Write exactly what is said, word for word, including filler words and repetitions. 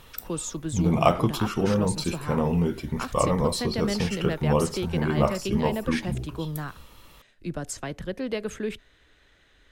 Kurs zu besuchen, um den Akku zu schonen und sich keiner unnötigen Strahlung auszusetzen, stellt Moritz im Alter gegen einer Beschäftigung nach. Über zwei Drittel der Geflüchteten